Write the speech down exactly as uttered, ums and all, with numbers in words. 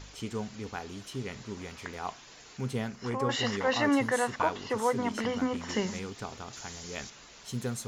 其中六百零七人入院治疗。目前，维州共有二千四百五十四例新冠病例，没有找到传染源。新增死